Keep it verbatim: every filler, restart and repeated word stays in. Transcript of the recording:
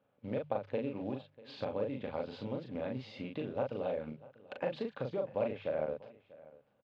مےٚ پتہٕ کنہِ روٗزۍ سوٲری جہازس منٛز میانہِ سیٹہِ لتہٕ لایان تہٕ امہِ سۭتۍ کھٔژ مےٚ واریاہ شرارت